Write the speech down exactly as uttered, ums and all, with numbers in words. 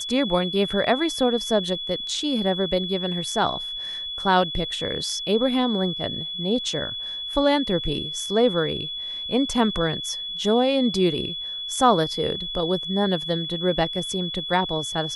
Dearborn gave her every sort of subject that she had ever been given herself: cloud pictures, Abraham Lincoln, nature, philanthropy, slavery, intemperance, joy and duty, solitude, but with none of them did Rebecca seem to grapple satisfactorily.